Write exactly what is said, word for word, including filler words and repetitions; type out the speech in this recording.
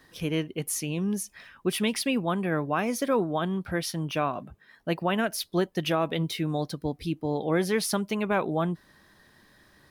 complicated it seems, which makes me wonder, why is it a one-person job? Like, why not split the job into multiple people? Or is there something about one